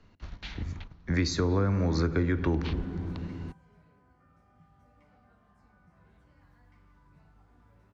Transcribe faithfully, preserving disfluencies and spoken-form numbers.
веселая музыка ютуб